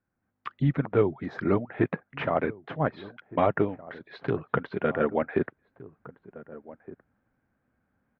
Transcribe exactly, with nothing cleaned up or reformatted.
Even though his lone hit charted twice, Mardones is still considered a one-hit.